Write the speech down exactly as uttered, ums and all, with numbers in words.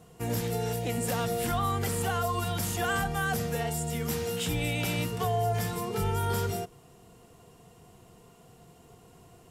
And I promise I will try my best to keep on